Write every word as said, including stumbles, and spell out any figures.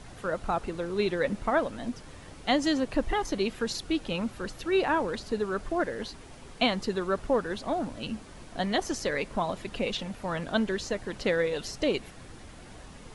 for a popular leader in Parliament, as is a capacity for speaking for three hours to the reporters, and to the reporters only, a necessary qualification for an Under-Secretary of State